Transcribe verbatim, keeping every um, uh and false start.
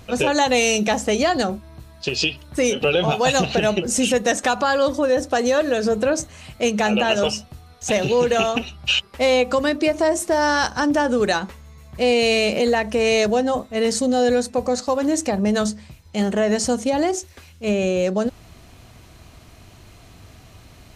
¿Vas a hablar en castellano? Sí, sí, sí. No hay problema. O bueno, pero si se te escapa algo en judeo-español, nosotros encantados. Seguro. Eh, ¿Cómo empieza esta andadura? Eh, en la que, bueno, eres uno de los pocos jóvenes que al menos en redes sociales, eh, bueno,